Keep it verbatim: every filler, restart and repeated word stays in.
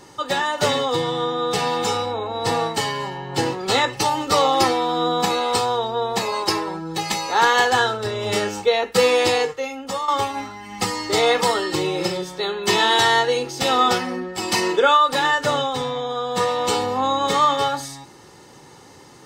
Me pongo cada vez que te tengo, te volviste mi adicción, drogados.